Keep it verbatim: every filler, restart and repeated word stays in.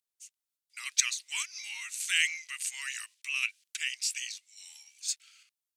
Now just one more thing before your blood paints these walls.